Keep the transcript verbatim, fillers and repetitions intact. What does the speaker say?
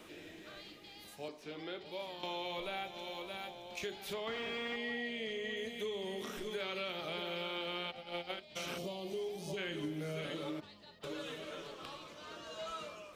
فاطمه بالد که توی دخترش خانم زینب